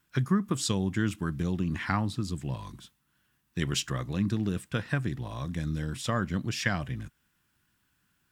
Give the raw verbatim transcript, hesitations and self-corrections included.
A group of soldiers were building houses of logs. They were struggling to lift a heavy log, and their sergeant was shouting it.